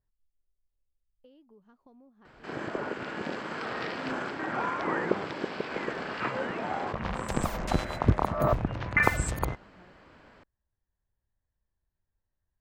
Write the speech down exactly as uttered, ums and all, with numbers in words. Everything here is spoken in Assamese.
এই গুহাসমূহ